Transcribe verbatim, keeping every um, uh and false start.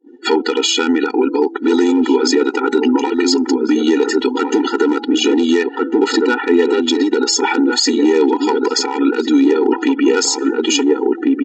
فوترة الشاملة والبلك بيلينج وزيادة عدد المراكز الطبية التي تقدم خدمات مجانية وافتتاح عيادات جديدة للصحة النفسية وخفض أسعار الأدوية والبي بي اس الأدوية والبي بي